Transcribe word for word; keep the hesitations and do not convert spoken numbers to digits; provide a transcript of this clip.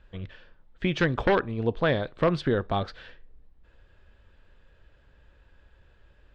featuring Courtney LaPlante from Spirit Box.